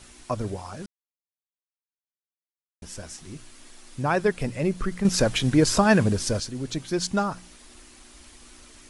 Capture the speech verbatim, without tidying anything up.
Otherwise, necessity, neither can any preconception be a sign of a necessity which exists not.